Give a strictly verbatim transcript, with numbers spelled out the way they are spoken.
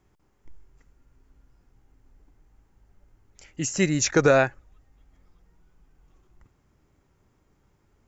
истеричка да